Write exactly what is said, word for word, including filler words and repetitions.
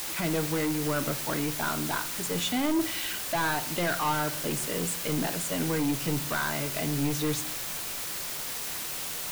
kind of where you were before you found that position, that there are places in medicine where you can thrive and use your